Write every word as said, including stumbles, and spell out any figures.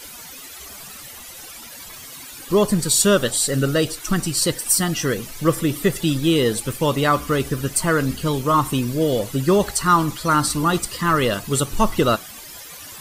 Brought into service in the late twenty-sixth century, roughly fifty years before the outbreak of the Terran-Kilrathi War, the Yorktown-class light carrier was a popular